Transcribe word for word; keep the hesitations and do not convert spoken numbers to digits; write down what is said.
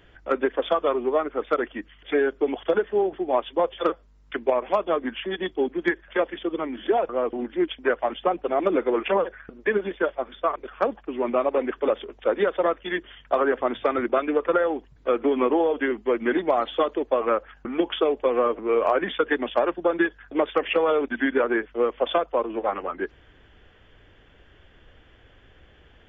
د فساد ارزوګان سره کې چې په مختلفو محاسبات سره چې بارها دا ویل شوی دی په حدود اتیا فیصد نه زیات وجود د افغانستان په نامه لګول شوی د دې چې افغانستان د خلک په ژوندانه باندې خپل اقتصادي اثرات کړي هغه د افغانستان د باندې وتلی او ډونرو او د ملي مؤسساتو په لوکس او په عالی سطح مصارف باندې مصرف شوی او د دوی د فساد په ارزوګان باندې